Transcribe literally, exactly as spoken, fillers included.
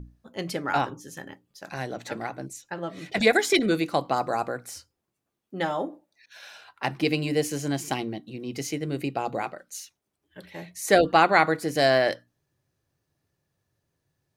and Tim Robbins oh, is in it. So I love Tim okay. Robbins. I love him. Too. Have you ever seen a movie called Bob Roberts? No. I'm giving you this as an assignment. You need to see the movie Bob Roberts. Okay. So Bob Roberts is a